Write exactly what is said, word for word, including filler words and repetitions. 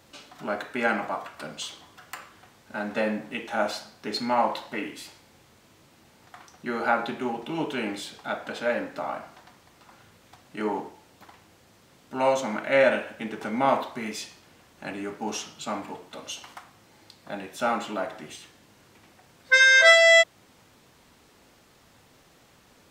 like piano buttons, and then it has this mouthpiece. You have to do two things at the same time. You blow some air into the mouthpiece and you push some buttons, and it sounds like this.